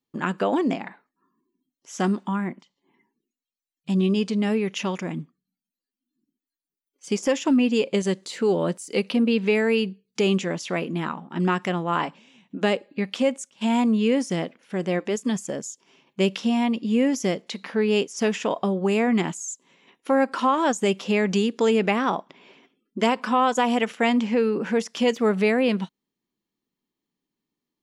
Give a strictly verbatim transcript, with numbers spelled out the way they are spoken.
not going there. Some aren't. And you need to know your children. See, social media is a tool. It's it can be very dangerous right now. I'm not going to lie. But your kids can use it for their businesses. They can use it to create social awareness for a cause they care deeply about. That cause, I had a friend who whose kids were very involved